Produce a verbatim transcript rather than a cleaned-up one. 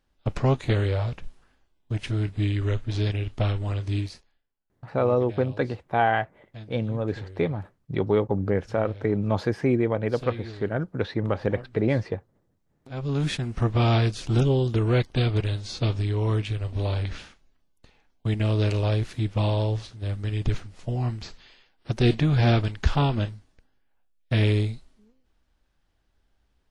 a prokaryote, which would be represented by one of these Se ha dado cuenta que organelles, está and the en uno de esos temas. eukaryote Yo puedo would conversarte, have no sé si de manera cellular profesional, pero sí en base a la compartments. experiencia. Evolution provides little direct evidence of the origin of life. We know that life evolves and there are many different forms, but they do have in common a